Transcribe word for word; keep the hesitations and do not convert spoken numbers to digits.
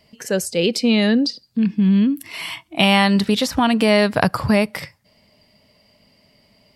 So stay tuned. Mm-hmm. And we just want to give a quick